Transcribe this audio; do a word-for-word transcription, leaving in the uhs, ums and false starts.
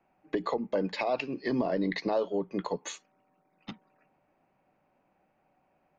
Bekommt beim Tadeln immer einen knallroten Kopf.